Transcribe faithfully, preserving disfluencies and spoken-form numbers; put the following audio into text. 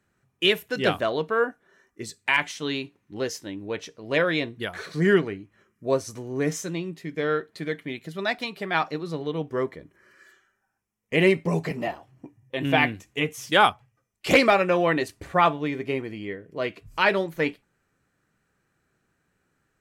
If the yeah. developer is actually listening, which Larian yeah. clearly was listening to their to their community, because when that game came out, it was a little broken. It ain't broken now. In mm. fact, it's yeah came out of nowhere and it's probably the game of the year. Like, I don't think